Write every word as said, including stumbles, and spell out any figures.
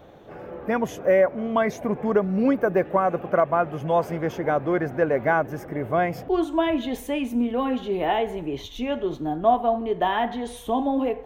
Temos é, uma estrutura muito adequada para o trabalho dos nossos investigadores, delegados, escrivães. Os mais de seis milhões de reais investidos na nova unidade somam recursos